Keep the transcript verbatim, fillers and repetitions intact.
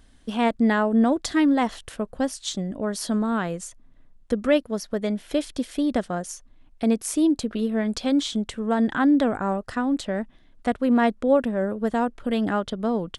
He had now no time left for question or surmise. The brig was within fifty feet of us, and it seemed to be her intention to run under our counter, that we might board her without putting out a boat.